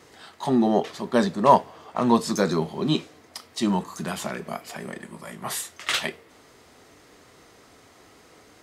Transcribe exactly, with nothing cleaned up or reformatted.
今後も速稼塾の暗号通貨情報に注目くだされば幸いでございます。はい。